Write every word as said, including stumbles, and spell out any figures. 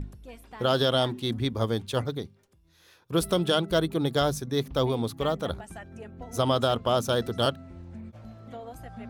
राजा राम की भी भवें चढ़ गई। रुस्तम जानकारी को निगाह से देखता हुआ मुस्कुराता रहा। जमादार पास आए तो डांट,